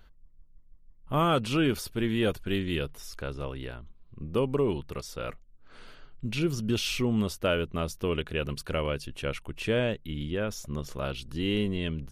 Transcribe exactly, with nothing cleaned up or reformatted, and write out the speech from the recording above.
«А, Дживс, привет, привет», — сказал я. «Доброе утро, сэр». Дживс бесшумно ставит на столик рядом с кроватью чашку чая, и я с наслаждением